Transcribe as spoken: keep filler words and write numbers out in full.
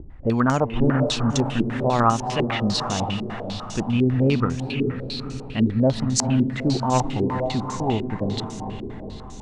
They were not opponents from different far-off sections fighting, but near neighbors, and nothing seemed too awful or too cruel for them to do.